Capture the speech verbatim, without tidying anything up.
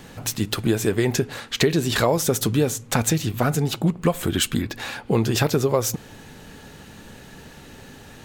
die Tobias erwähnte, stellte sich raus, dass Tobias tatsächlich wahnsinnig gut Blockflöte spielt. Und ich hatte sowas